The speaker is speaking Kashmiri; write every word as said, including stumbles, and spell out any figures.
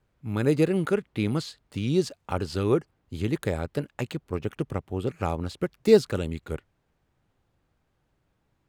منیجرن کٔر ٹیمس تیز اڈٕزٲر ییٚلہ قیادتن اکہ پروجیکٹ پرٛپوزل راونس پیٹھ تیز کلامی کٔر